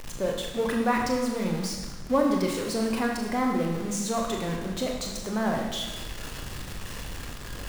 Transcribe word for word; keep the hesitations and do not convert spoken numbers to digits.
but, walking back to his rooms, wondered if it was on account of gambling that Missus Octagon objected to the marriage.